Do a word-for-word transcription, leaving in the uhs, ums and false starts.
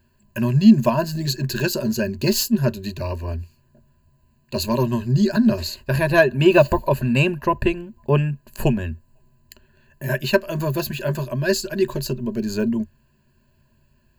er noch nie ein wahnsinniges Interesse an seinen Gästen hatte, die da waren. Das war doch noch nie anders. Er hatte halt mega Bock auf Name-Dropping und Fummeln. Ja, ich habe einfach, was mich einfach am meisten angekotzt hat immer bei der Sendung,